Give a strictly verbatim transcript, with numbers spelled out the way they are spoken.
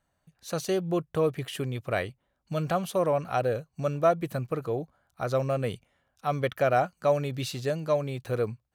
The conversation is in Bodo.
सासे बौद्ध भिक्षुनिफ्राय मोनथाम शरण आरो मोनबा बिथोनफोरखौ आजावनानै आम्बेडकरआ गावनि बिसिजों गावनि धोरोम